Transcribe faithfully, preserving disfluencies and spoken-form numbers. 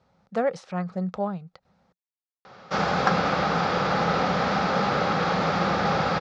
There is Franklin Point.